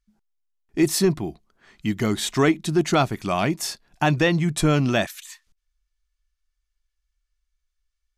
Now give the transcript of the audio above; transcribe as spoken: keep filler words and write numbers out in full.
It's simple. You go straight to the traffic lights and then you turn left.